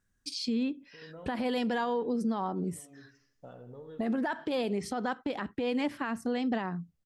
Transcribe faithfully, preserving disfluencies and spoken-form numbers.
Assistir Eu para não relembrar o- os lembro os nomes. nomes, cara, não lembro. Lembro da Penny, só da Pe- a Penny é fácil lembrar.